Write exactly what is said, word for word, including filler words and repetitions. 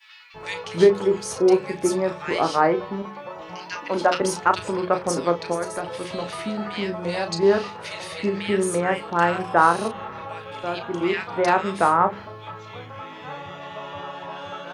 wirklich große Dinge zu erreichen. Und da bin ich absolut davon überzeugt, dass das noch viel, viel mehr wird, viel, viel mehr sein darf, da gelebt werden darf.